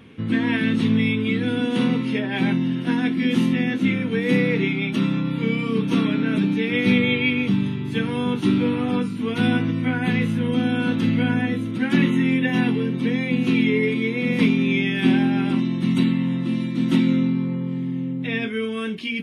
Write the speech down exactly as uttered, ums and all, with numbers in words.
Imagining you care, I could stand here waiting, fool for another day. Don't suppose what the price, what the price, the price that I would pay. Yeah, yeah, yeah. Everyone keeps